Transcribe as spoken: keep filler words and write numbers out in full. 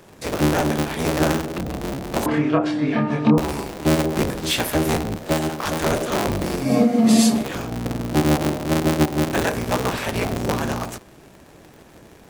تكنا من الحيرة في رأسي النور من شفة عثرت أمي بجسمها الذي ظل حليمه على عطف